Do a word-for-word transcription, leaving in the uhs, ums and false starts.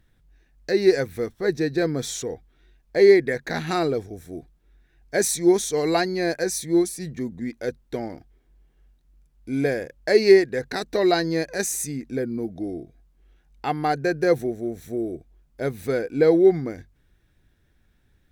eye eve ƒe dzedzeme sɔ, eye ɖeka hã le vovo. Esiwo sɔ la nye esiwo si dzogoe etɔ̃ le eye ɖeka tɔ la nye esi le nogo. Amadede vovovo eve le wo me.